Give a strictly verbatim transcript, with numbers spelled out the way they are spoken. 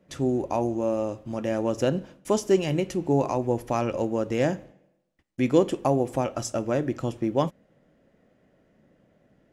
to our model version. First thing, I need to go our file over there. We go to our file as array because we want